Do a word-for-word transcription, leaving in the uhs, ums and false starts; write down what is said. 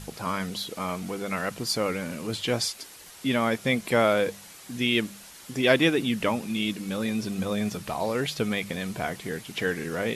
times um, within our episode, and it was just, you know, I think uh, the the idea that you don't need millions and millions of dollars to make an impact here to charity, right?